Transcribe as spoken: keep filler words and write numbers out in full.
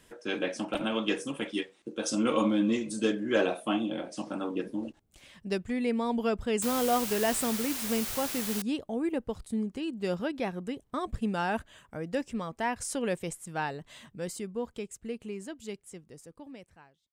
d'Action Plein Air Haute-Gatineau. Fait que cette personne-là a mené du début à la fin euh, Action Plein Air Haute-Gatineau. De plus, les membres présents lors de l'Assemblée du vingt-trois février ont eu l'opportunité de regarder en primeur un documentaire sur le festival. M. Bourque explique les objectifs de ce court-métrage.